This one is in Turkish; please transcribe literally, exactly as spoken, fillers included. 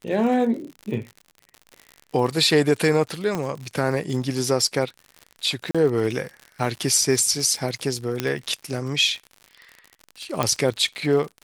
Yani Orada şey detayını hatırlıyor musun? Bir tane İngiliz asker çıkıyor böyle. Herkes sessiz, herkes böyle kitlenmiş. Asker çıkıyor.